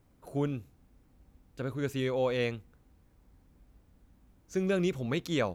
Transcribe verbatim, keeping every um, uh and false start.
คุณจะไปคุยกับ ซี อี โอ เองซึ่งเรื่องนี้ผมไม่เกี่ยว